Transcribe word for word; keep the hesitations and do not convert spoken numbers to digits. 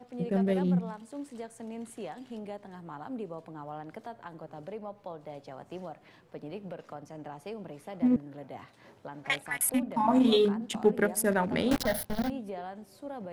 Penyidikan berlangsung sejak Senin siang hingga tengah malam di bawah pengawalan ketat anggota Brimob Polda Jawa Timur. Penyidik berkonsentrasi memeriksa dan menggeledah lantai satu dan dua kantor yang di Jalan Surabaya.